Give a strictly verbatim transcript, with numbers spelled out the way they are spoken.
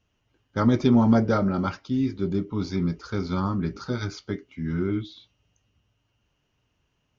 Permettez-moi, madame la marquise, de déposer mes très humbles et très respectueuses…